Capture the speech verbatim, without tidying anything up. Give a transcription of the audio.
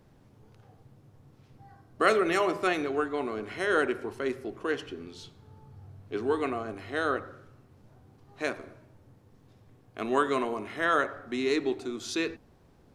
Brethren, the only thing that we're going to inherit if we're faithful Christians is we're going to inherit heaven. And we're going to inherit, be able to sit